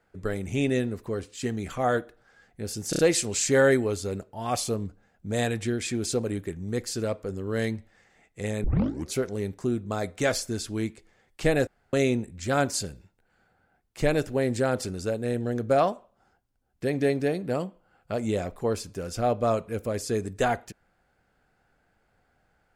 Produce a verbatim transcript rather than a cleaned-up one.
Brain Heenan, of course, Jimmy Hart. You know, Sensational Sherry was an awesome manager. She was somebody who could mix it up in the ring, and would certainly include my guest this week, Kenneth Wayne Johnson. Kenneth Wayne Johnson, does that name ring a bell? Ding, ding, ding, no? Uh, yeah, of course it does. How about if I say the doctor?